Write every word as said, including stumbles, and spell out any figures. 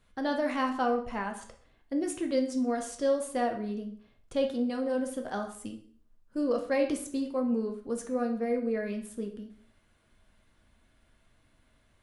Another half hour passed, and Mister Dinsmore still sat reading, taking no notice of Elsie, who, afraid to speak or move, was growing very weary and sleepy.